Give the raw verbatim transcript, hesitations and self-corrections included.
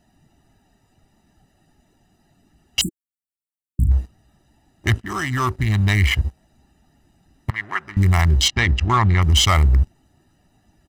If you're a European nation, I mean, we're the United States. We're on the other side of the